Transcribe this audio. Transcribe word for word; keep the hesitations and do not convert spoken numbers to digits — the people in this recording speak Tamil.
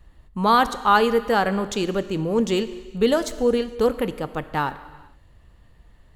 மார்ச் ஆயிரத்து அறுநூற்று இருபத்தி மூன்றில் பிலோச்பூரில் தோற்கடிக்கப்பட்டார்.